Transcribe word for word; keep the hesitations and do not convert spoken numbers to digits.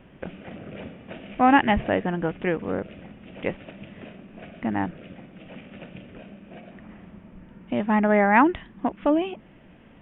Well, not necessarily going to go through. We're just going to find a way around, hopefully.